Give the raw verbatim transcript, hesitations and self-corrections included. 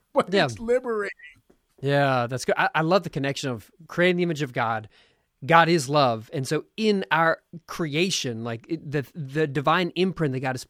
but yeah. it's liberating. Yeah, that's good. I, I love the connection of creating the image of God. God is love. And so in our creation, like it, the the divine imprint that God has